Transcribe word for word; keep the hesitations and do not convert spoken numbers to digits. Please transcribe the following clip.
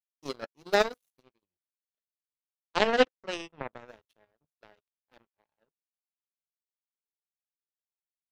in inner city. I like playing Mobile Legends, like M L.